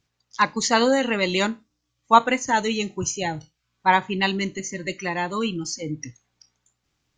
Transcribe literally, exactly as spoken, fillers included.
Acusado de rebelión, fue apresado y enjuiciado, para finalmente ser declarado inocente.